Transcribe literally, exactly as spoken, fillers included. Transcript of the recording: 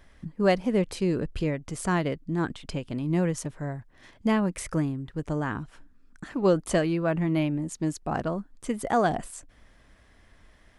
who had hitherto appeared decided not to take any notice of her, now exclaimed with a laugh, "I will tell you what her name is, Miss Bottle. 'Tis L S